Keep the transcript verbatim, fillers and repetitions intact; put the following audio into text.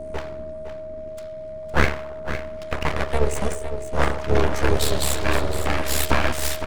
Premises. Premises.